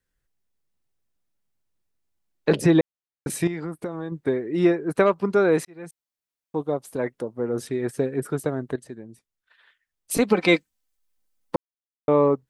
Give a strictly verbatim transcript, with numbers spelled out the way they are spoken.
El silencio, sí, justamente. Y eh, estaba a punto de decir es un poco abstracto, pero sí, ese es justamente el silencio. Sí, porque